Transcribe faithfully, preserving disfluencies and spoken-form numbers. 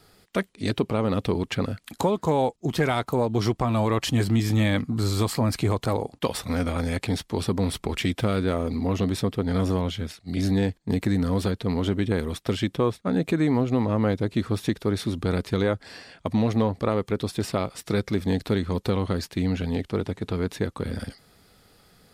tak je to práve na to určené. Koľko uterákov alebo županov ročne zmizne zo slovenských hotelov? To sa nedá nejakým spôsobom spočítať a možno by som to nenazval, že zmizne. Niekedy naozaj to môže byť aj roztržitosť a niekedy možno máme aj takých hostí, ktorí sú zberatelia a možno práve preto ste sa stretli v niektorých hoteloch aj s tým, že niektoré takéto veci ako je